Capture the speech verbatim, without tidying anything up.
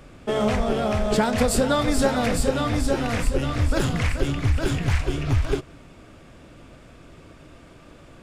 چند تا صدا میزنن صدا میزنن